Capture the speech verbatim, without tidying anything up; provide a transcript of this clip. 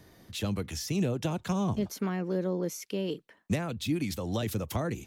Chumba Casino dot com. It's my little escape. Now Judy's the life of the party.